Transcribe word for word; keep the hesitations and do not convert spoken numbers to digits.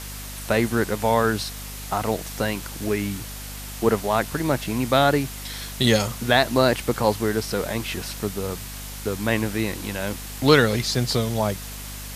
favorite of ours, I don't think we would have liked pretty much anybody. Yeah. That much because we were just so anxious for the the main event, you know. Literally, since um, like